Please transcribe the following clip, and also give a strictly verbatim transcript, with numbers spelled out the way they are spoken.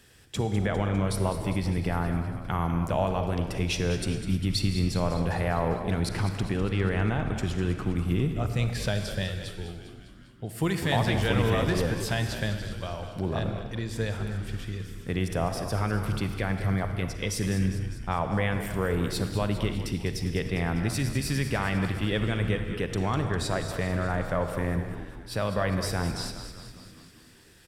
talking about one of the most loved figures in the game, um, the I Love Lenny t-shirts. He, he gives his insight onto how, you know, his comfortability around that, which was really cool to hear. I think Saints fans will, well, footy fans in general love this, yeah. but Saints fans as well. We'll love and it. It is their one hundred fiftieth. It is, Das. It's one hundred fiftieth game coming up against Essendon, uh, round three. So bloody get your tickets and get down. This is this is a game that if you're ever going to get get to one, if you're a Saints fan or an A F L fan, celebrating the Saints.